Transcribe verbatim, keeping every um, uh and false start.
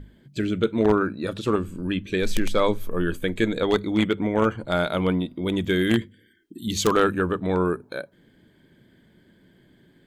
there's a bit more, you have to sort of replace yourself or your thinking a wee, a wee bit more. Uh, and when you, when you do, you sort of, you're a bit more... Uh,